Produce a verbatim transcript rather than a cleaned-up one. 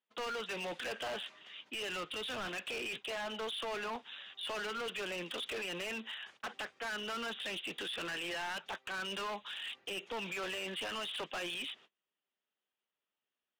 todos los demócratas y del otro se van a que ir quedando solo, solos los violentos que vienen atacando nuestra institucionalidad, atacando eh, con violencia a nuestro país.